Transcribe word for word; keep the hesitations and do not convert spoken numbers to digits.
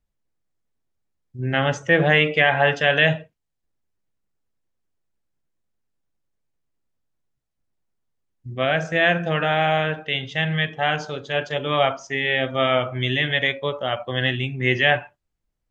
नमस्ते भाई, क्या हाल चाल है। बस यार, थोड़ा टेंशन में था। सोचा चलो आपसे अब आप मिले मेरे को, तो आपको मैंने लिंक भेजा।